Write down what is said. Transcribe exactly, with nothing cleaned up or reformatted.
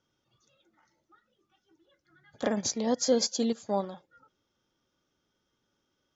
трансляция с телефона